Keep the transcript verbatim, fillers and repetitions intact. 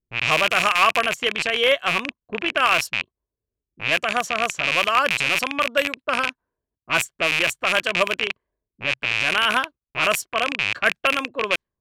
भवतः आपणस्य विषये अहं कुपिता अस्मि, यतः सः सर्वदा जनसम्मर्दयुक्तः, अस्तव्यस्तः च भवति, यत्र जनाः परस्परं घट्टनं कुर्वन्ति।